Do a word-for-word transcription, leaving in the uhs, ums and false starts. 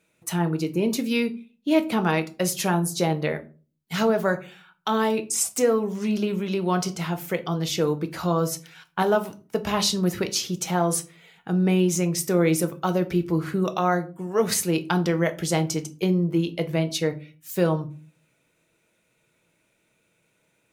the time we did the interview, he had come out as transgender. However, I still really, really wanted to have Frit on the show because I love the passion with which he tells amazing stories of other people who are grossly underrepresented in the adventure film